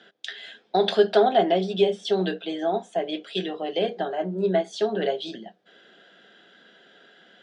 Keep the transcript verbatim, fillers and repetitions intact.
Entre-temps, la navigation de plaisance avait pris le relais dans l'animation de la ville.